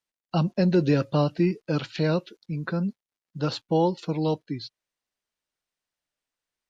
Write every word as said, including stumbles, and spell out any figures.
Am Ende der Party erfährt Inken, dass Paul verlobt ist.